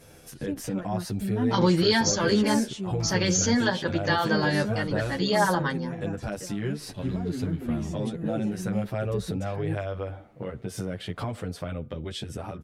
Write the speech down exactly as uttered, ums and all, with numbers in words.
It's an awesome feeling. Avui dia, Solingen segueix sent la capital de la ganiveteria alemanya. In the past years, not in the semifinals, so now we have, a, or this is actually a conference final, but which is a